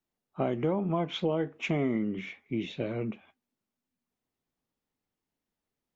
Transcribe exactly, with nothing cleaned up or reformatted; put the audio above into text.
"I don't much like change," he said.